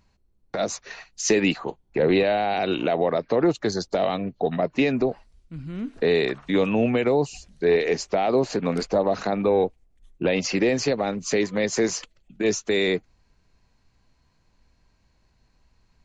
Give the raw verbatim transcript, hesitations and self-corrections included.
Se dijo que había laboratorios que se estaban combatiendo, uh-huh. eh, dio números de estados en donde está bajando la incidencia, van seis meses de este